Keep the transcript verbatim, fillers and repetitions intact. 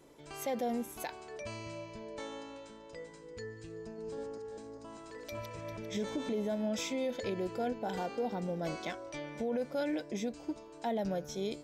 Ça donne ça. Je coupe les emmanchures et le col par rapport à mon mannequin. Pour le col, je coupe à la moitié